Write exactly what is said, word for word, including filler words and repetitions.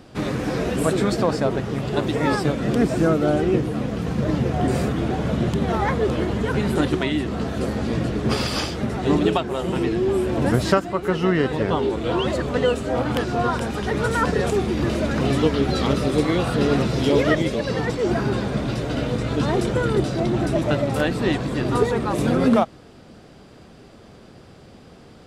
Почувствовал себя таким? Аппетитным. И все, да. И... Кто еще поедет? Ну, в дебат надо победить. Да сейчас покажу я тебе. Вот там вот, да? А если загорется, я уже видел. А еще и пиздец.